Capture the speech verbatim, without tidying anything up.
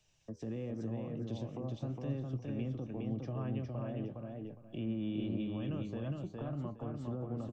el cerebro. Entonces fue bastante sufrimiento por muchos años para ella. Y, y bueno, ese era su karma, por decirlo de alguna